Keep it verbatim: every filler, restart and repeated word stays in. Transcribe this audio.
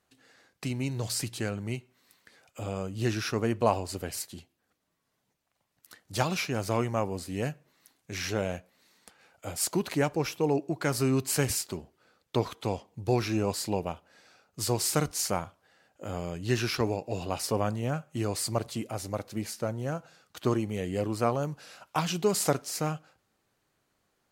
tými nositeľmi Ježišovej blahozvesti. Ďalšia zaujímavosť je, že skutky apoštolov ukazujú cestu tohto Božieho slova zo srdca Ježišovho ohlasovania, jeho smrti a zmŕtvychvstania, ktorým je Jeruzalém, až do srdca